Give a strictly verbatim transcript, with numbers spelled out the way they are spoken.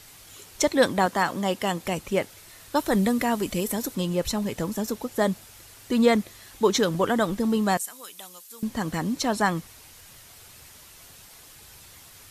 Chất lượng đào tạo ngày càng cải thiện, góp phần nâng cao vị thế giáo dục nghề nghiệp trong hệ thống giáo dục quốc dân. Tuy nhiên, Bộ trưởng Bộ Lao động Thương binh và Xã hội Đào Ngọc Dung thẳng thắn cho rằng